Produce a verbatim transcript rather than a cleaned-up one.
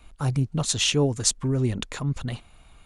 I need not assure this brilliant company